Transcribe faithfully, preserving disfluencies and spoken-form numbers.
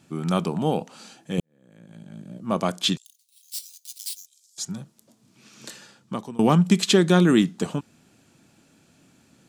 なども、えーまあ、バッチリですね。まあ、このワンピクチャーガレリーって本